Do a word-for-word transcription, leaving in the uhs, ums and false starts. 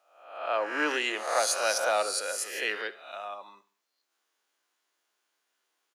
uh, really impressed last out as, as a favorite. Um,